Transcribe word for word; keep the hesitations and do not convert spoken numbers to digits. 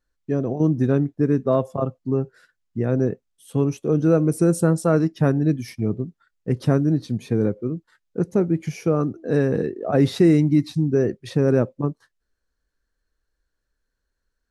Yani onun dinamikleri daha farklı. Yani sonuçta önceden mesela sen sadece kendini düşünüyordun. E, kendin için bir şeyler yapıyordun. E, tabii ki şu an e, Ayşe yenge için de bir şeyler yapman